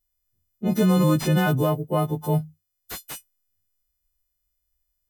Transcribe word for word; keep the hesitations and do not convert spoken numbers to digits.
nwoke nọ n'oche na-agụ akwụkwọ akụkọ.